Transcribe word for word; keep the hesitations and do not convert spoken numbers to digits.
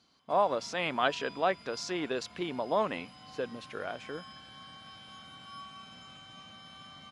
All the same, I should like to see this P. Maloney, said Mister Asher.